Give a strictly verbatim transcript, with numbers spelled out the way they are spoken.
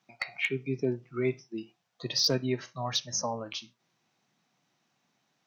and contributed greatly to the study of Norse mythology.